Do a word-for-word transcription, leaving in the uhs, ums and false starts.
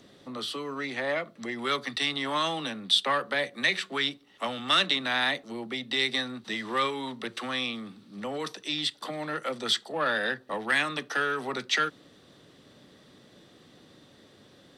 On the sewer rehab, we will continue on and start back next week. On Monday night, we'll be digging the road between northeast corner of the square around the curve with a church.